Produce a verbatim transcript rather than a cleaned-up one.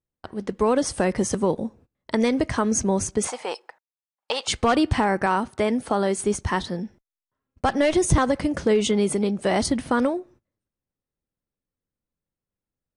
with the broadest focus of all, and then becomes more specific. Each body paragraph then follows this pattern. But notice how the conclusion is an inverted funnel?